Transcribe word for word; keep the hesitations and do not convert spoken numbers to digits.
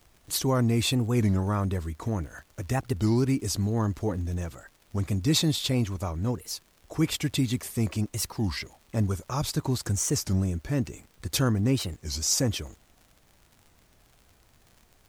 To our nation waiting around every corner, adaptability is more important than ever. When conditions change without notice, quick strategic thinking is crucial. And with obstacles consistently impending, determination is essential.